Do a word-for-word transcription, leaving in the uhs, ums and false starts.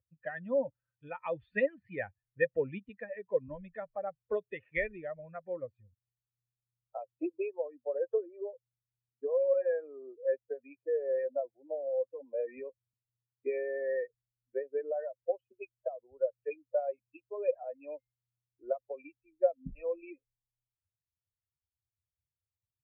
caño la ausencia de políticas económicas para proteger, digamos, una población. Así mismo, y por eso digo, yo el, este, dije en algunos otros medios que desde la postdictadura, treinta y pico de años, la política neoliberal